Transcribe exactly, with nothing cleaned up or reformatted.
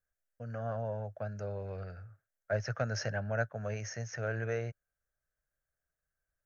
Uno cuando, a veces cuando se enamora, como dicen, se vuelve